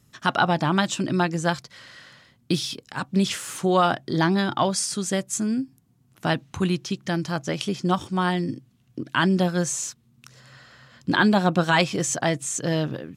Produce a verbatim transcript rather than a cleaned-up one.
Habe aber damals schon immer gesagt, ich habe nicht vor, lange auszusetzen, weil Politik dann tatsächlich nochmal ein anderes, ein anderer Bereich ist als äh,